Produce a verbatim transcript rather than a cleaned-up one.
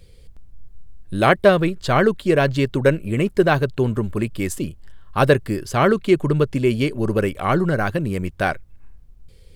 லாட்டாவை சாளுக்கிய இராஜ்யத்துடன் இணைத்ததாகத் தோன்றும் புலிகேசி, அதற்கு சாளுக்கிய குடும்பத்திலேயே ஒருவரை ஆளுநராக நியமித்தார்.